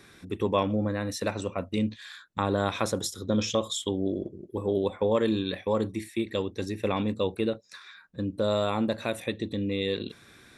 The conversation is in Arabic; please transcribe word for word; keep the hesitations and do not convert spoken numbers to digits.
بتبقى عموما يعني سلاح ذو حدين على حسب استخدام الشخص. و- وهو حوار الحوار الديب فيك او التزييف العميق او كده. انت عندك حاجه في حته ان